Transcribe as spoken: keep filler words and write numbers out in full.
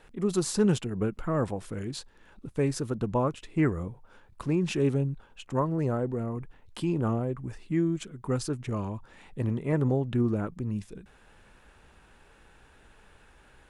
It was a sinister but powerful face, the face of a debauched hero, clean-shaven, strongly eyebrowed, keen-eyed, with huge, aggressive jaw, and an animal dewlap beneath it.